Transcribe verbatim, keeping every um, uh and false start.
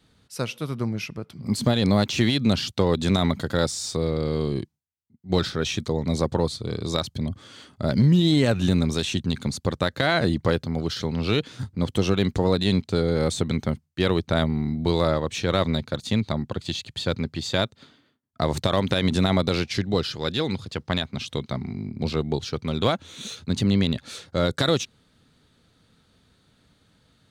Саш, что ты думаешь об этом? Смотри, ну очевидно, что «Динамо» как раз э, больше рассчитывал на запросы за спину э, медленным защитником «Спартака», и поэтому вышел Нжи. Но в то же время по владению-то, особенно там в первый тайм, была вообще равная картина, там практически пятьдесят на пятьдесят. А во втором тайме «Динамо» даже чуть больше владел, ну хотя понятно, что там уже был счет ноль два, но тем не менее. Э, короче,